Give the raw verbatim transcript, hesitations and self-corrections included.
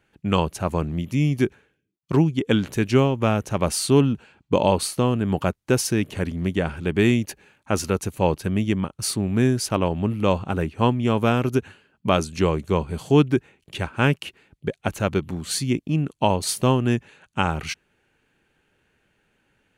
ناتوان می‌دید، روی التجا و توسل به آستان مقدس کریمه اهل بیت حضرت فاطمه معصومه سلام الله علیها می آورد و از جایگاه خود کهک به عتب بوسی این آستان عرش